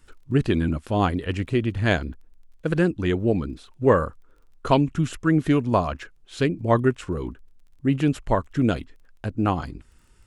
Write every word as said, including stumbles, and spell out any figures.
written in a fine, educated hand, evidently a woman's, were, "Come to Springfield Lodge, Saint Margaret's Road, Regent's Park tonight at nine."